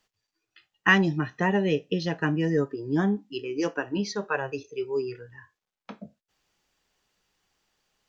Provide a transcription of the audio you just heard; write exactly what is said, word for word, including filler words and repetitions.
Años más tarde, ella cambió de opinión y le dio permiso para distribuirla.